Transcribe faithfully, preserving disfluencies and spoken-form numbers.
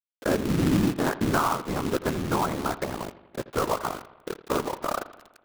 ad nauseum that's annoying my family. It's TurboCon. It's TurboCon.